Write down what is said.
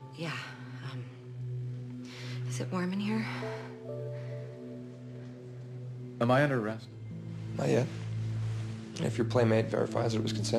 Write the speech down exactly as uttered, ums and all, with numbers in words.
Yeah, um... is it warm in here? Am I under arrest? Not yet. If your playmate verifies it was consent.